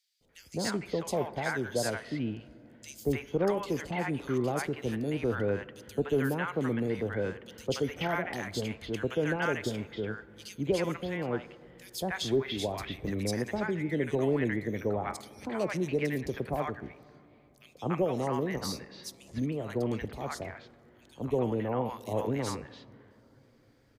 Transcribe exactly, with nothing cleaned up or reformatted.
Now these so-called taggers that I see, they throw up their tagging crew like it's a neighborhood, but they're not from a neighborhood, but they try to act gangster, but they're not a gangster. You get what I'm saying? Like, that's wishy-washy to me, man. It's either you're going to go in or you're going to go out. It's kind of like me getting into photography. I'm going all in on this. Me, I'm going into podcast. I'm going in all, all in on this.